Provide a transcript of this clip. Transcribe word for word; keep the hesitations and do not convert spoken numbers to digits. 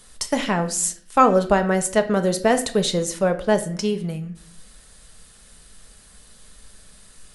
to the house, followed by my stepmother's best wishes for a pleasant evening.